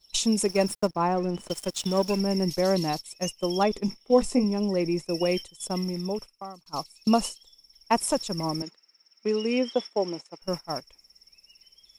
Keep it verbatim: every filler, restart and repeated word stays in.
actions against the violence of such noblemen and baronets as delight in forcing young ladies away to some remote farmhouse must, at such a moment, relieve the fullness of her heart.